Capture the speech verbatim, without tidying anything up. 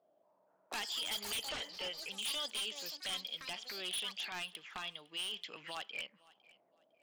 But he admitted those initial days were spent in desperation trying to find a way to avoid it.